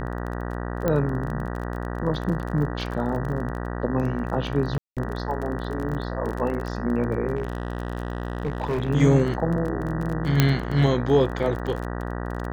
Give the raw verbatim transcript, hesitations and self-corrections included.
Um, gosto muito de comer pescado, também às vezes um salmãozinho, sabe, bem assim, a grego, a correirinho, E um, como um- uma boa carne para